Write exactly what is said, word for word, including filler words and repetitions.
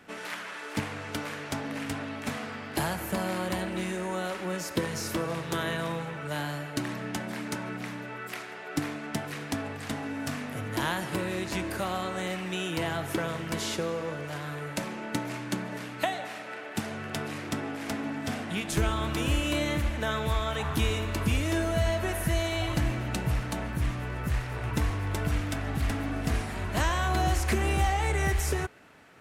I thought I knew what was best for my own life, and I heard you calling me out from the shoreline. Hey! You draw me in, I wanna give you everything. I was created to